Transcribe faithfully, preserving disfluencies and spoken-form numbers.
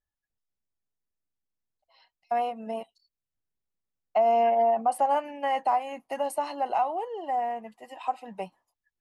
تمام ماشي. آه مثلا تعالي نبتدي سهلة الأول. آه نبتدي بحرف الب.